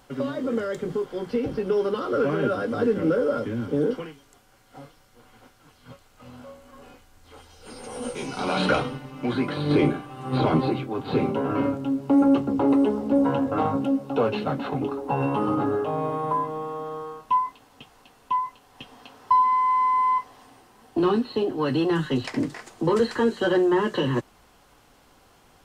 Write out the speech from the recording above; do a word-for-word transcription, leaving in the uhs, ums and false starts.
Five American football teams in Northern Ireland. I, I didn't know that. Yeah. Yeah. In Alaska, Musikszene, zwanzig Uhr zehn. Deutschlandfunk. neunzehn Uhr die Nachrichten. Bundeskanzlerin Merkel hat